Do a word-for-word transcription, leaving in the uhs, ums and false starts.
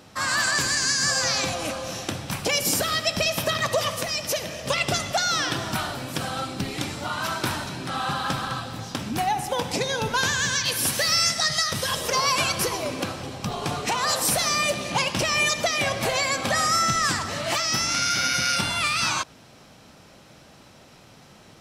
Quem sabe quem está na tua frente vai cantar. Mesmo que o mar esteja na tua frente, eu sei em quem eu tenho que dar.